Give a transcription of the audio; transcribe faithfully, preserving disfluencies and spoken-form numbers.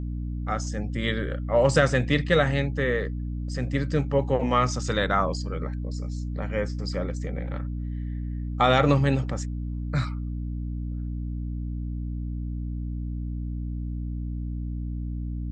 a sentir, o sea, sentir que la gente, sentirte un poco más acelerado sobre las cosas. Las redes sociales tienden a, a darnos menos paciencia.